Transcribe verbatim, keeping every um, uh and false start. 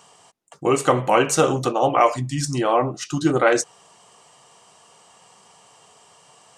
Wolfgang Balzer unternahm auch in diesen Jahren Studienreisen